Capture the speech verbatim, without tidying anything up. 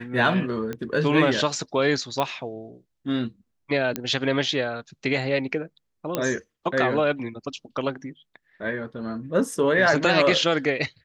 يا عم يعني ما تبقاش طول ما بيا. الشخص كويس وصح و امم. يعني مش شايف ان هي ماشيه في اتجاه يعني كده، ايوه. خلاص توكل على الله ايوه. يا ابني، ما تقعدش تفكر لها كتير. ايوه تمام، بس وهي بس انت رايح الجيش عاجباني. الشهر الجاي.